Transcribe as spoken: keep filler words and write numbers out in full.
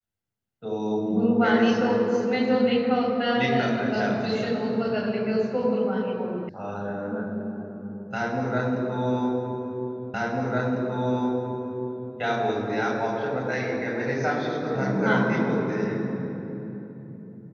तो गुरबानी तो उसमें जो लिखा होता है, लिखा, अच्छा मतलब जो अच्छा। श्लोक वगैरह लिखे उसको गुरबानी बोलते और अ, धर्म ग्रंथ को, धर्म ग्रंथ को क्या बोलते हैं? आप ऑप्शन बताएंगे क्या? मेरे हिसाब से उसको हैं। धर्म हाँ, ग्रंथ ही बोलते हैं।